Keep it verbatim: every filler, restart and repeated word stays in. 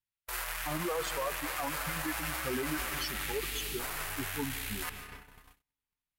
Anlass war die Ankündigung verlängerten Supports für Ubuntu.